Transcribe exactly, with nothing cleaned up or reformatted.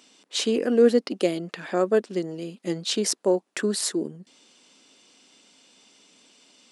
She alluded again to Herbert Linley, and she spoke too soon.